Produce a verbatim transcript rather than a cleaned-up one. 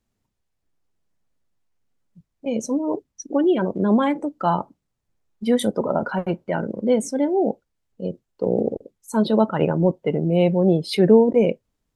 で、その、そこにあの、名前とか、住所とかが書いてあるので、それを、えっと、参照係が持ってる名簿に手動で